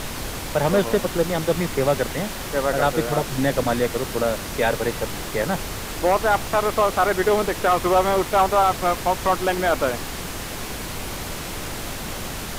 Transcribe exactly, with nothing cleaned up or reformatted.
पर हमें उससे मतलब नहीं, हम तो अपनी सेवा करते हैं। सेवा आप भी थोड़ा पुण्य कमा लिया करो, थोड़ा प्यार भरे शब्द है ना। बहुत आप सारे सारे वीडियो में देखता हूँ, सुबह में उठता हूँ तो फ्रंट लाइन में आता है।